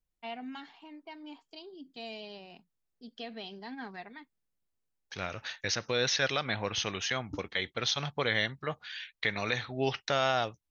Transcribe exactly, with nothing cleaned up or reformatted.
traer más gente a mi stream y que, y que vengan a verme. Claro, esa puede ser la mejor solución, porque hay personas, por ejemplo, que no les gusta